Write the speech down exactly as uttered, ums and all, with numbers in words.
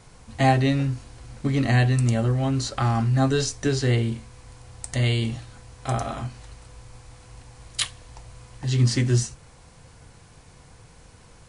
add in we can add in the other ones. Um, now this there's a a uh, as you can see, this